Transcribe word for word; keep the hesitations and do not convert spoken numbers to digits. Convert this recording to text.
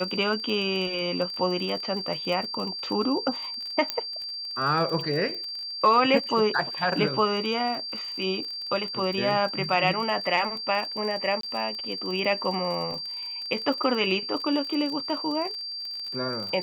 yo creo que los podría chantajear con churu. Ah, ok. O les, pod- les podría, sí, o les podría okay. preparar una trampa, una trampa que tuviera como estos cordelitos con los que les gusta jugar. Claro.